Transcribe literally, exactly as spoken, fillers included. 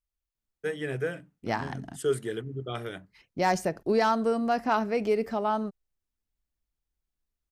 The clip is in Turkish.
Ve yine de Yani. e, söz gelimi bir kahve. Ya işte uyandığında kahve, geri kalan